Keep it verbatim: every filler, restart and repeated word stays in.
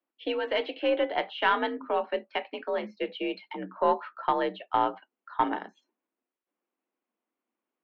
He was educated at Sharman Crawford Technical Institute and Cork College of Commerce.